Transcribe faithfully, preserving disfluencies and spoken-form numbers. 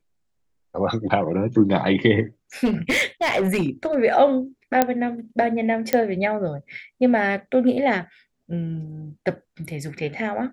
Vâng, nào ở đó tôi ngại ghê. Ngại gì, tôi với ông bao nhiêu năm bao nhiêu năm chơi với nhau rồi. Nhưng mà tôi nghĩ là ừm, tập thể dục thể thao á,